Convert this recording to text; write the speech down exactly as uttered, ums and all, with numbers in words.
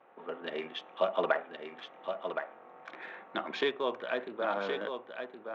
Over de hele, allebei, de hele, allebei. Nou, om cirkel op de uiterbaan, cirkel op de uiterbaan.